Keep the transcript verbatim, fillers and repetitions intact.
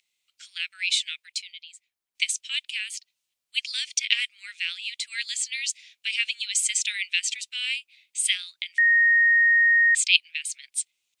collaboration opportunities, this podcast. We'd love to add more value to our listeners by having you assist our investors buy, sell, and f- estate investments.